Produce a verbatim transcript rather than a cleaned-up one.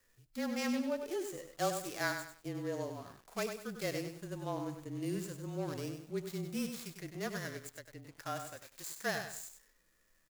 "Dear Mammy, what is it?" Elsie asked in real alarm, quite forgetting for the moment the news of the morning, which indeed she could never have expected to cause such distress.